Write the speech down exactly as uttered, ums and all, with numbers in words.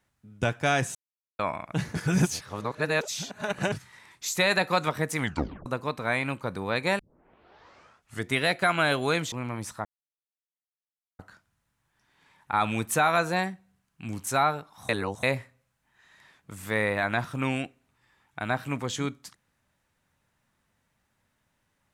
דקה עשרים. לא, תכבדו כדי... שתי דקות וחצי דקות ראינו כדורגל, ותראה כמה אירועים שקורים במשחק. המוצר הזה, מוצר חלוכה, ואנחנו, אנחנו פשוט...